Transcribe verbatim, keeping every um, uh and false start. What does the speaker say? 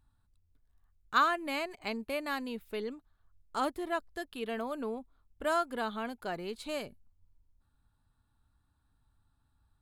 આ નેન એન્ટેનાની ફિલ્મ, અધરક્ત કિરણોનું પ્રગ્રહણ કરે છે.